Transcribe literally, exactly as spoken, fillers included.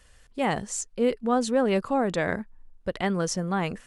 Yes, it was really a corridor, but endless in length.